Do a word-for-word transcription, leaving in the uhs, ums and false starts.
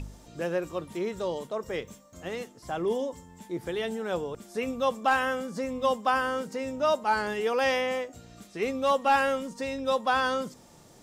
Desde el Cortijito, Torpe, ¿eh? Salud y feliz año nuevo. Single band, single band, single band, y olé. Single band, single band.